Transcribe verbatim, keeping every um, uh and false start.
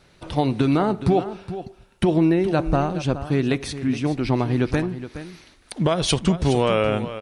trente demain pour tourner la page après l'exclusion de Jean-Marie Le Pen ? Bah, surtout pour... Euh...